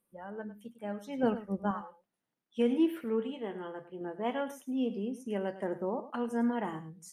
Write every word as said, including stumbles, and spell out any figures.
Hi ha l'emfiteusi del rodal, i allí floriren a la primavera els lliris i a la tardor els amarants.